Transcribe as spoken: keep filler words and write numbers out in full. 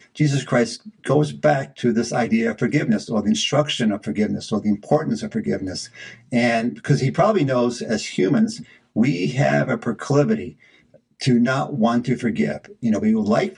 Jesus Christ goes back to this idea of forgiveness, or the instruction of forgiveness, or the importance of forgiveness. And because he probably knows, as humans, we have a proclivity to not want to forgive. You know, we would like